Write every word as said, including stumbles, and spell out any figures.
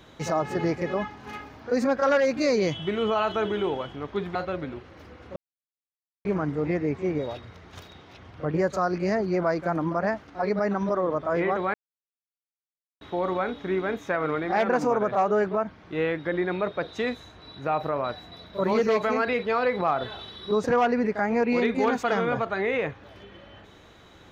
हिसाब से देखे तो तो इसमें कलर एक ही है, ये ब्लू ज़्यादातर ब्लू होगा इसमें, कुछ ज़्यादातर ब्लू की मंजोली देखिए ये वाली बढ़िया चाल की है। ये भाई का नंबर है, आगे भाई नंबर और बताओ एक बार। Four one three one seven one address और बता दो एक बार। ये गली नंबर पच्चीस जाफराबाद, और ये देखिए हमारी एक यहाँ और एक बार दूसरे वाली भी दिखाएंगे, और ये गोल्ड फर्म में बताएंगे। ये